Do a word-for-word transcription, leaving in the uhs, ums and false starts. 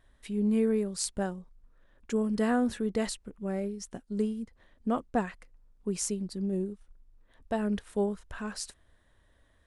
funereal spell, drawn down through desperate ways that lead, not back, we seem to move, bound forth past